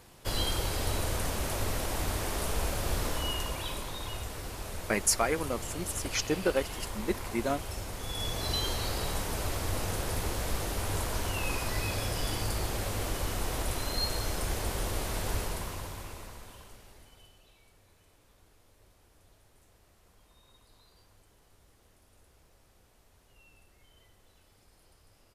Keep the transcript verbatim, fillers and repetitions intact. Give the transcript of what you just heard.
Bei zweihundertfünfzig stimmberechtigten Mitgliedern